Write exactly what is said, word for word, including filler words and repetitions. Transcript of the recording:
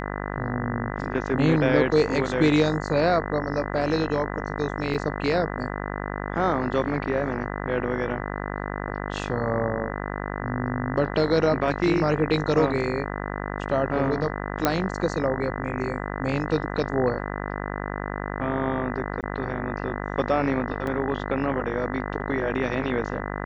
हम्म, जैसे नहीं मेरा मतलब कोई एड्स गूगल एड्स। एक्सपीरियंस है आपका, मतलब पहले जो जॉब करते थे उसमें ये सब किया है आपने? हाँ, जॉब में किया है मैंने ऐड वगैरह। अच्छा। बट अगर आप बाकी। इतनी मार्केटिंग हाँ करोगे, स्टार्ट करोगे, तो हाँ आप क्लाइंट्स कैसे लाओगे अपने लिए? मेन तो दिक्कत वो है। हाँ, दिक्कत तो है, मतलब पता नहीं, मतलब मेरे को कुछ करना पड़ेगा, अभी तो कोई आइडिया है नहीं वैसा।